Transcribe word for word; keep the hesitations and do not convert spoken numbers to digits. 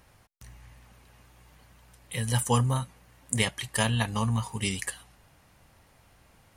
Es la forma de aplicar la norma jurídica.